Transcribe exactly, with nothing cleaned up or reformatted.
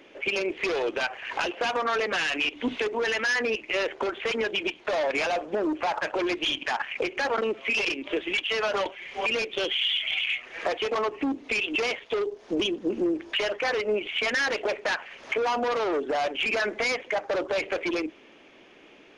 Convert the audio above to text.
silenziosa, alzavano le mani, tutte e due le mani eh, col segno di vittoria, la V fatta con le dita, e stavano in silenzio, si dicevano silenzio, shh, facevano tutti il gesto di mh, cercare di inscenare questa clamorosa, gigantesca protesta silenziosa.